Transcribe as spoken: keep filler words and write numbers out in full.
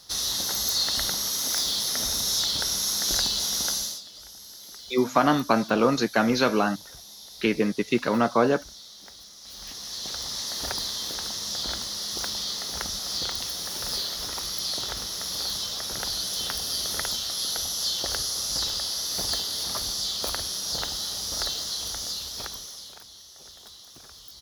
I ho fan amb pantalons i camisa blanc, que identifica una colla.